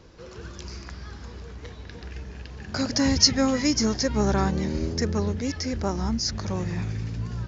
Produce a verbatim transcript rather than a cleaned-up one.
когда я тебя увидел ты был ранен ты был убитый баланс крови